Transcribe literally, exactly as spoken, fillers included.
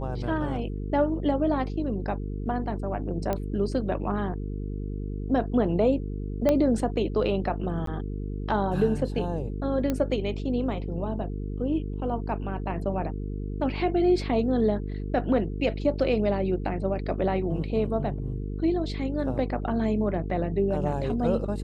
ประมาณใชนั้น่ น่ะ แล้ว แล้วเวลาที่บิ่มกลับบ้านต่างจังหวัด บิ่มจะรู้สึกแบบว่า แบบเหมือนได้ ได้ดึงสติตัวเองกลับมา เอ่อ อา ดึงสใชติ ่ เออ ดึงสติในที่นี้หมายถึงว่าแบบ เฮ้ย พอเรากลับมาต่างจังหวัดอะ เราแทบไม่ได้ใช้เงินแล้ว แบบเหมือนเปรียบเทียบตัวเองเวลาอยู่ต่างจังหวัดกับเวลาอยู่อืกรุงเทพว่าแบบ ม ๆ ๆ เฮ้ย เราใช้เๆ ครงินับ ไปกับอะไรหมดอะแต่ละเดืออะนไร อะ ทำไม เออ ๆ